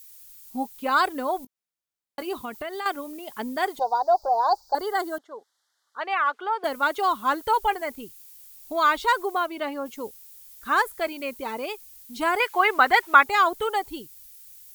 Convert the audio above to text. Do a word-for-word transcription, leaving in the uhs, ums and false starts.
હું ક્યારનો મારી હોટલના રૂમની અંદર જવાનો પ્રયાસ કરી રહ્યો છું, અને આગલો દરવાજો હાલતો પણ નથી! હું આશા ગુમાવી રહ્યો છું, ખાસ કરીને ત્યારે જ્યારે કોઈ મદદ માટે આવતું નથી.